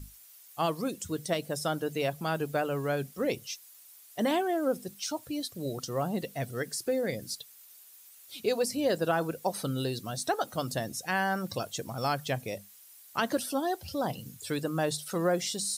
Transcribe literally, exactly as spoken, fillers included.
Our route would take us under the Ahmadu Bello Road Bridge, an area of the choppiest water I had ever experienced. It was here that I would often lose my stomach contents and clutch at my life jacket. I could fly a plane through the most ferocious